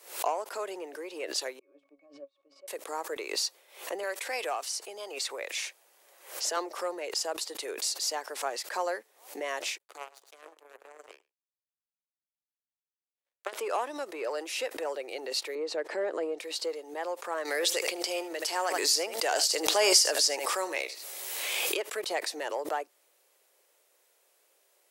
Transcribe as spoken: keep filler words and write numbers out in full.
All coating ingredients are used because of specific properties, and there are trade-offs in any switch. Some chromate substitutes sacrifice color, match, cost, and durability. But the automobile and shipbuilding industries are currently interested in metal primers that contain metallic zinc dust in place of zinc chromate. It protects metal by